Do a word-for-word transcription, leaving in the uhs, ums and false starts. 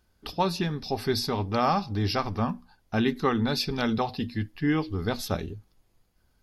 Troisième professeur d'art des jardins à l'École nationale d'horticulture de Versailles.